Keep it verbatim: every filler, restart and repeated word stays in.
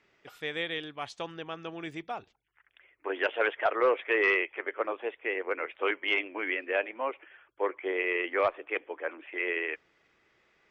ceder el bastón de mando municipal? Pues ya sabes, Carlos, que, que me conoces, que bueno, estoy bien, muy bien de ánimos, porque yo hace tiempo que anuncié